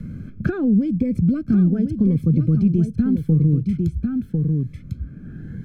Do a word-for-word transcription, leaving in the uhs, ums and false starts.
Cow wey get black and white color for the body, they stand for road. They stand for road.